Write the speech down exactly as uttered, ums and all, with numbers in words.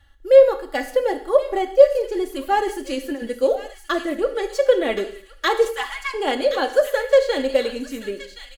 మేము ఒక కస్టమర్కు ప్రత్యేకించిన సిఫారసు చేసినందుకు అతడు మెచ్చుకున్నాడు. అది సహజంగానే మాకు సంతోషాన్ని కలిగించింది.